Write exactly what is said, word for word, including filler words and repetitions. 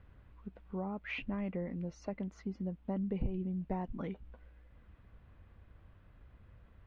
with Rob Schneider in the second season of Men Behaving Badly.